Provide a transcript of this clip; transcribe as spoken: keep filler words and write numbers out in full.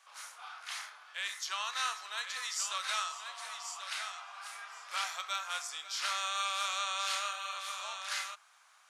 ای جانم اونایی که ایستادم به به از این شب